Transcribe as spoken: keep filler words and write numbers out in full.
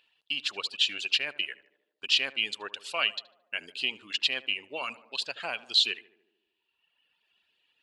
Each was to choose a champion. The champions were to fight, and the king whose champion won was to have the city.